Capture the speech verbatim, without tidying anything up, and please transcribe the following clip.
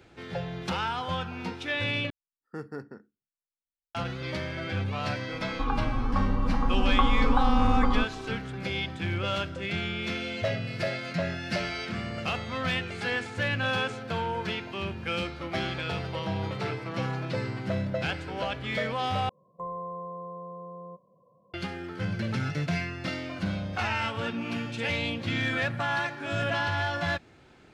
I wouldn't change about you if I could. The way you are just suits me to a T. A princess in a storybook, a queen upon her throne. That's what you are. I wouldn't change you if I could. I